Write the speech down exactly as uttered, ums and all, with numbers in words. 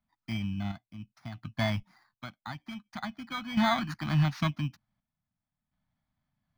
in uh, in Tampa Bay. But I think I think O J Howard is going to have something